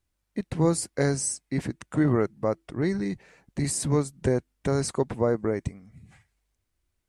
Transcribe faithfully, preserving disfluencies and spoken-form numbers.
It was as if it quivered, but really this was the telescope vibrating.